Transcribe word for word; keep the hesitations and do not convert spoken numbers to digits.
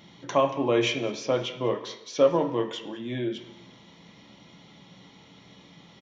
a compilation of such books. Several books were used